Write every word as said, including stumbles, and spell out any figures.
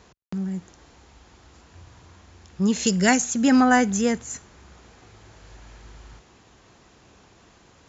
нифига себе молодец